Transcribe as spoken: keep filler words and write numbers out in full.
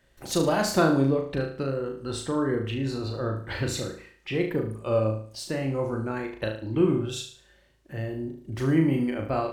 So last time we looked at the, the story of Jesus, or sorry, Jacob uh, staying overnight at Luz and dreaming about